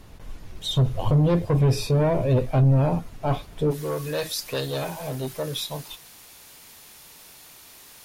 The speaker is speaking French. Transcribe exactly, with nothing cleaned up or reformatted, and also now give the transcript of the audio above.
Son premier professeur est Anna Artobolevskaïa à l'École centrale.